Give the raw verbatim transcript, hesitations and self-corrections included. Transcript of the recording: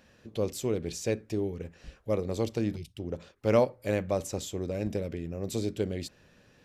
al sole per sette ore, guarda, una sorta di tortura, però ne è valsa assolutamente la pena. Non so se tu hai mai visto.